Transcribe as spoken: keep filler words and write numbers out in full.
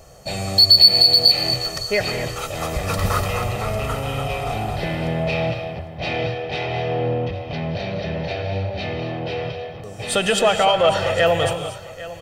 Here, man. So just like all the elements